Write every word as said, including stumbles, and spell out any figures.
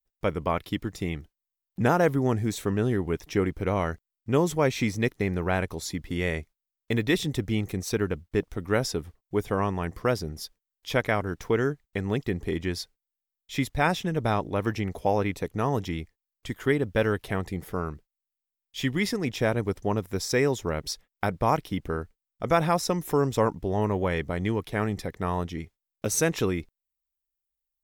by the BotKeeper team. Not everyone who's familiar with Jodi Padar knows why she's nicknamed the Radical C P A. In addition to being considered a bit progressive with her online presence, check out her Twitter and LinkedIn pages. She's passionate about leveraging quality technology to create a better accounting firm. She recently chatted with one of the sales reps at BotKeeper about how some firms aren't blown away by new accounting technology. Essentially,